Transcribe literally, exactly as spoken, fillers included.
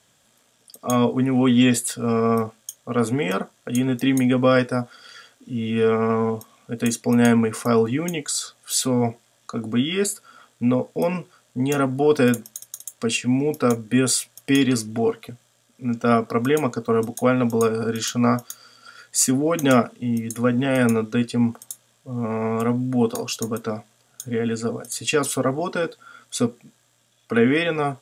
У него есть размер один и три мегабайта, и это исполняемый файл Unix, все как бы есть, но он не работает почему-то без пересборки. Это проблема, которая буквально была решена сегодня, и два дня я над этим работал, чтобы это реализовать. Сейчас все работает, все проверено,